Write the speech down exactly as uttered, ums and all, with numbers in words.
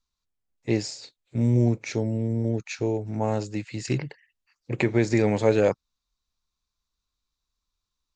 es mucho, mucho más difícil, porque pues digamos allá,